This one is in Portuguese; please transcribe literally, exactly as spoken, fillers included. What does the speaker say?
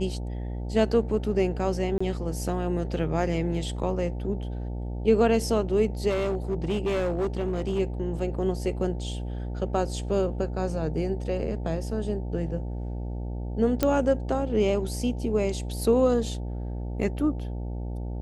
isto, já estou a pôr tudo em causa, é a minha relação, é o meu trabalho, é a minha escola, é tudo. E agora é só doido, já é o Rodrigo, é a outra Maria que me vem com não sei quantos rapazes para pa casa adentro. É, epá, é só gente doida. Não me estou a adaptar, é o sítio, é as pessoas, é tudo.